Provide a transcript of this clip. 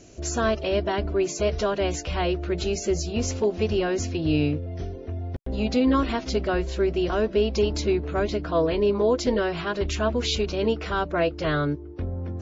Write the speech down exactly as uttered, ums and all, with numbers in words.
Site Airbag Reset dot S K produces useful videos for you. You do not have to go through the O B D two protocol anymore to know how to troubleshoot any car breakdown.